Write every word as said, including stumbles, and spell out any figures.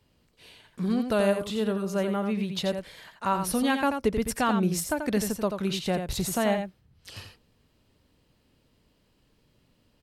Hmm, to je určitě zajímavý výčet. A jsou nějaká typická místa, kde se to klíště přisaje?